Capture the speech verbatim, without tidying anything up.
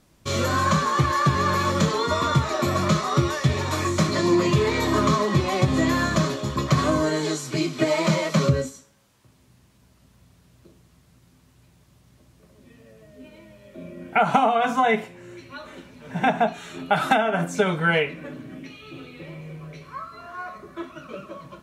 Oh, it's like, that's so great.